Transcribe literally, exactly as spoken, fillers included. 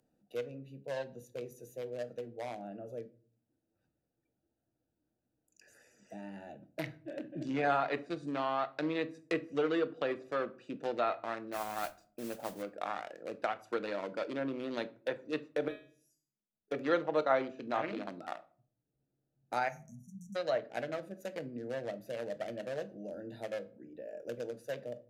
giving people the space to say whatever they want. And I was like, bad. Yeah, it's just not, I mean, it's it's literally a place for people that are not in the public eye. Like, that's where they all go. You know what I mean? Like, if it's, if it's, if you're in the public eye, you should not be on that. I feel like, I don't know if it's like a newer website or what, but I never like learned how to read it. Like, it looks like a,